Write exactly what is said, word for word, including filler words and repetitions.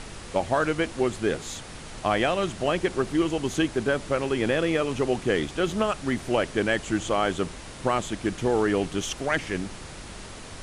The heart of it was this: Ayala's blanket refusal to seek the death penalty in any eligible case does not reflect an exercise of prosecutorial discretion.